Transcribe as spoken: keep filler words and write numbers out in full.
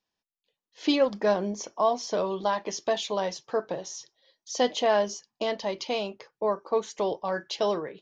Field guns also lack a specialized purpose, such as anti-tank or coastal artillery.